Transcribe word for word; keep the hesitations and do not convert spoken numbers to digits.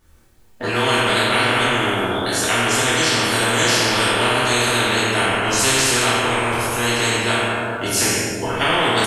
ان هو يبقى يبقى عنده أس- عنده سنه جيش وما خدمهاش و- ولا حتى اي خدمه من اي بتاع، مش زي الصيادله على طول، انا في ابتدائي تاني لا يتسجن وحرام.